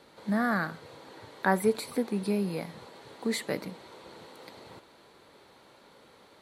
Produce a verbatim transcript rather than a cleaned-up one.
نه، قضیه چیز دیگه ایه. گوش بدین.